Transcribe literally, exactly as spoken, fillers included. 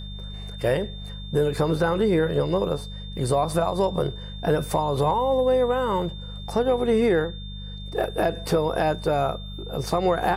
Okay? Then it comes down to here, and you'll notice exhaust valve's open, and it follows all the way around, clear over to here, at, at till at uh, somewhere at